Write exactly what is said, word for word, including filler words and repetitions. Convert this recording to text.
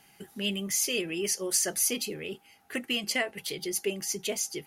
meaning series or subsidiary, could be interpreted as being suggestive